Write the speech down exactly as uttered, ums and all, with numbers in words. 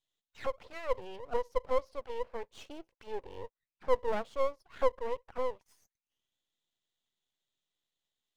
Her purity was supposed to be her chief beauty, her blushes her great grace.